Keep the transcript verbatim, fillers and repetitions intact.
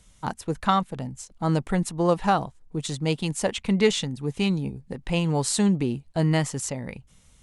with confidence on the principle of health, which is making such conditions within you that pain will soon be unnecessary.